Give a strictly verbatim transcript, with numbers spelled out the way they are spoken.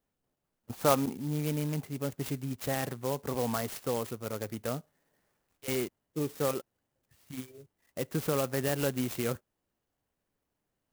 Non so, mi, mi viene in mente tipo una specie di cervo, proprio maestoso però, capito? E tu solo... Sì, e tu solo a vederlo dici, ok,